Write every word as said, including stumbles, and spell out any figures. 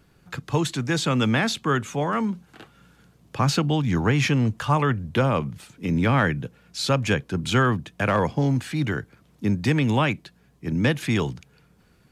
Posted this on the Massbird Forum. Possible Eurasian collared dove in yard. Subject observed at our home feeder in dimming light in Medfield.